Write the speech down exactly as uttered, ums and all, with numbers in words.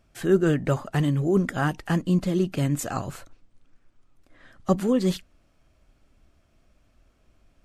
Vögel doch einen hohen Grad an Intelligenz auf. Obwohl sich